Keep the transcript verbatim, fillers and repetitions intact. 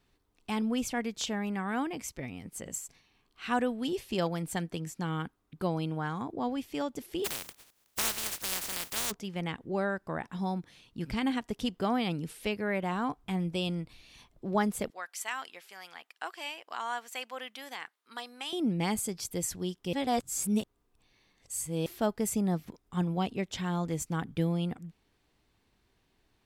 And we started sharing our own experiences. How do we feel when something's not going well? Well, we feel defeated. Obviously, as an adult, even at work or at home, you kind of have to keep going and you figure it out. And then once it works out, you're feeling like, okay, well, I was able to do that. My main message this week is focusing of, on what your child is not doing.